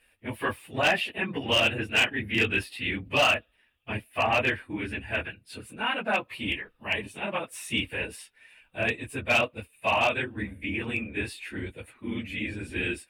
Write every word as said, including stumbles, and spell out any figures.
You know, for flesh and blood has not revealed this to you, but my Father who is in heaven. So it's not about Peter, right? It's not about Cephas. Uh, it's about the Father revealing this truth of who Jesus is